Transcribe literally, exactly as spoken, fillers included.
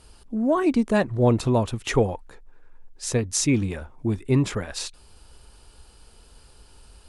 "Why did that want a lot of chalk?" said Celia with interest.